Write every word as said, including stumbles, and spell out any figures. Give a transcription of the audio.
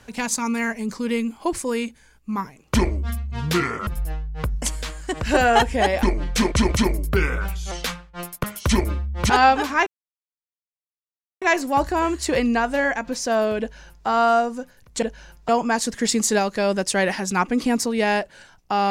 podcasts on there, including, hopefully, mine. Okay. Um, hi, guys. Welcome to another episode of Don't Mess with Christine Stedelko. That's right. It has not been canceled yet.